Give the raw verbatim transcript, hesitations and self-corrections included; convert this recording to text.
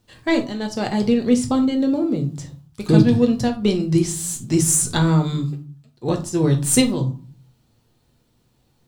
Right, and that's why I didn't respond in the moment. Because Good. we wouldn't have been this, this um, what's the word, civil.